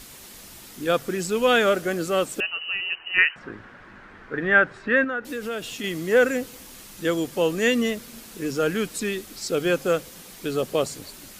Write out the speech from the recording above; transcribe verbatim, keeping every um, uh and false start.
Я призываю организации принять все надлежащие меры для выполнения резолюции Совета Безопасности.